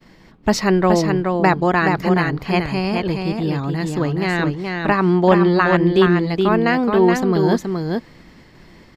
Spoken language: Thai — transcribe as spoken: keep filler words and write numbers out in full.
ประชันโรงแบบโบราณขนาดแท้ๆเลยทีเดียวนะสวยงามรำบนลานดินแล้วก็นั่งดูเสมอ